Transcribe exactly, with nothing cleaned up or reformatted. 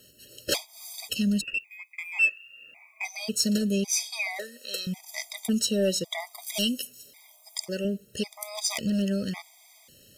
Cameras. It's another day here, and the here is a dark pink, little pink in the middle, and